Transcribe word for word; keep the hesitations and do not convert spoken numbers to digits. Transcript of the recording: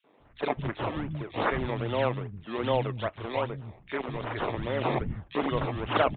tre due cinque sei nove nove due nove quattro nove per uno scherzo mail, per il nostro WhatsApp